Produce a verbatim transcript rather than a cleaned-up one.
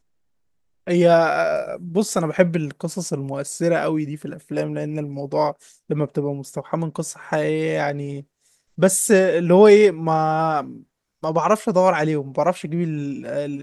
هي بص، انا بحب القصص المؤثره قوي دي في الافلام، لان الموضوع لما بتبقى مستوحاه من قصه حقيقيه يعني. بس اللي هو ايه، ما ما بعرفش ادور عليهم، ما بعرفش اجيب